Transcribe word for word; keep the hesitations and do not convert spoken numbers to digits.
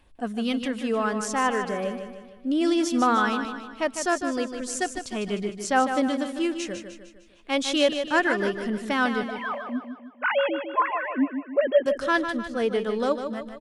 of the interview on Saturday, Neely's mind had suddenly precipitated itself into the future, and she had utterly confounded the contemplated elopement